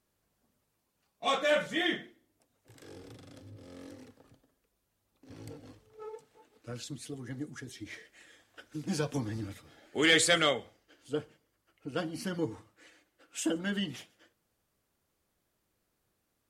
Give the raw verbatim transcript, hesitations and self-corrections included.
Otevři! Dal jsem slovo, že mě ušetříš. Nezapomeň na to. Půjdeš se mnou. Za, za nic nemohu. Jsem nevinný.